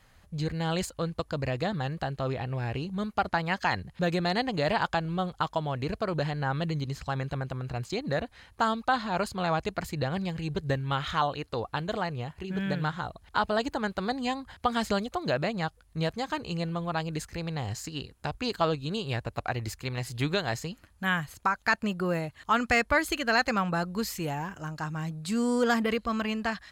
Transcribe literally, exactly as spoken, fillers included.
Jurnalis untuk Keberagaman Tantowi Anwari mempertanyakan bagaimana negara akan mengakomodir perubahan nama dan jenis kelamin teman-teman transgender tanpa harus melewati persidangan yang ribet dan mahal itu. Underline ya, ribet hmm. dan mahal. Apalagi teman-teman yang penghasilannya tuh nggak banyak. Niatnya kan ingin mengurangi diskriminasi. Tapi kalau gini ya tetap ada diskriminasi juga nggak sih? Nah, sepakat nih gue. On paper sih kita lihat emang bagus ya. Langkah maju lah dari pemerintah.